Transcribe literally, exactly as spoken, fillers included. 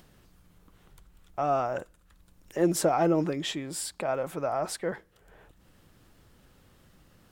Uh, and so I don't think she's got it for the Oscar.